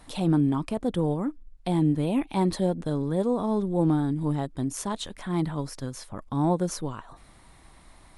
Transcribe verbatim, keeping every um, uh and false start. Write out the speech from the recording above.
came a knock at the door, and there entered the little old woman who had been such a kind hostess for all this while.